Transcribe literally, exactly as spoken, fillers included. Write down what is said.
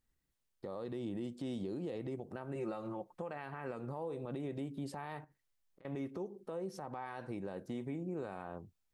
Trời ơi, đi đi chi dữ vậy, đi một năm đi lần, một tối đa hai lần thôi mà đi đi chi xa. Em đi tuốt tới Sapa thì là chi phí là